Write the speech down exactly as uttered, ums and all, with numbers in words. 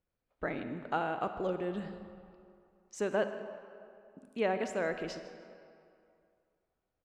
brain uh, uploaded. So that, yeah, I guess there are cases